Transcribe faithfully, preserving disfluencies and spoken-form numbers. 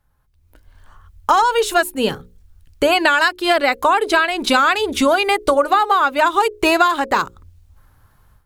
અવિશ્વસનીય! તે નાણાકીય રેકોર્ડ જાણે જાણી જોઈને તોડવામાં આવ્યા હોય તેવા હતા.